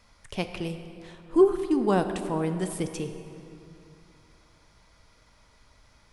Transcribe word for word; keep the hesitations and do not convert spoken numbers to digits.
Keckley, who have you worked for in the city?